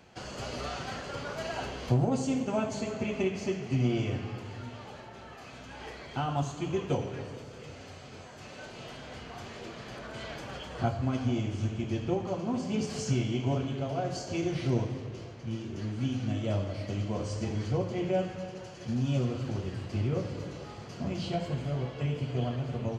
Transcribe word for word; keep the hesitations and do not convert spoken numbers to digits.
восемь двадцать три тридцать два. Амос Кибиток. Ахмадеев за Кибитоком. Ну, здесь все. Егор Николаев стережет. И видно явно, что Егор стережет, ребят. Не выходит вперед. Ну и сейчас уже вот третий километр был.